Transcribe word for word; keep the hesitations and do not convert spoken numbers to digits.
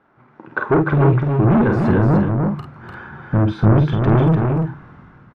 quickly reassemble. I'm sorry to do.